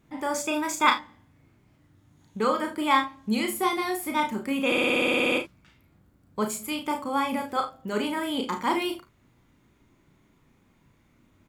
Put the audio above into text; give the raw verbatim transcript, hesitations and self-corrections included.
担当していました。朗読やニュースアナウンスが得意です。落ち着いた声色とノリのいい明るい